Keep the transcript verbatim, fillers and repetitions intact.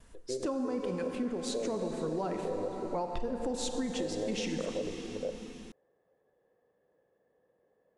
still making a futile struggle for life, while pitiful screeches issued from me.